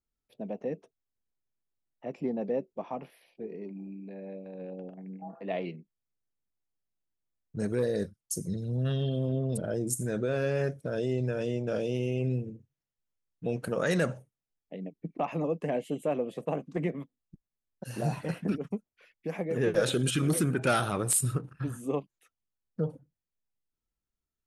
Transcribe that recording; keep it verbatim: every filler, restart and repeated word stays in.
في نباتات. هات لي نبات بحرف ال- آه، العين. نبات. مم. عايز نبات، عين عين عين. ممكن أو عنب. عنب. صح، انا قلت عشان سهله مش هتعرف تجيبها. لا حلو. في حاجات هي كده عشان مش الموسم بتجيبها. بتاعها بس. بالظبط.